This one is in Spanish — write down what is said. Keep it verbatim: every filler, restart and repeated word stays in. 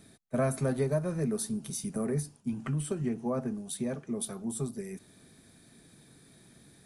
Tras la llegada de los inquisidores, incluso llegó a denunciar los abusos de estos.